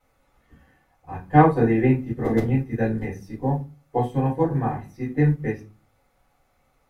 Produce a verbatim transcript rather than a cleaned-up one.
A causa dei venti provenienti dal Messico, possono formarsi tempeste